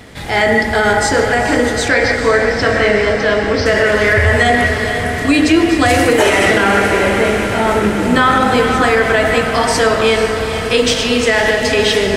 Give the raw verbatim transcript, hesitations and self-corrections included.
And uh, so that kind of strikes a chord with something that um, was said earlier. And then we do play with the iconography, I think. Um, not only in Player, but I think also in H G's adaptation